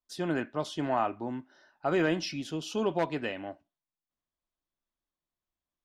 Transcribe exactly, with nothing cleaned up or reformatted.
La realizzazione del prossimo album aveva inciso solo poche demo.